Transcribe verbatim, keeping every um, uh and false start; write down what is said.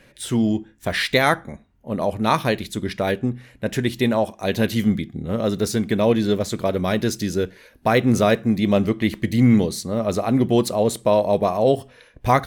zu verstärken und auch nachhaltig zu gestalten, natürlich denen auch Alternativen bieten. Ne? Also das sind genau diese, was du gerade meintest, diese beiden Seiten, die man wirklich bedienen muss. Ne? Also Angebotsausbau, aber auch Park